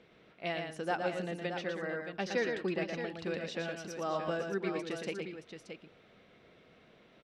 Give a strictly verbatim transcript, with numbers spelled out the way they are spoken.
And, and so that, so that was an adventure, was an adventure where I shared a tweet, I can link to it in the show notes as well, but Ruby was just taking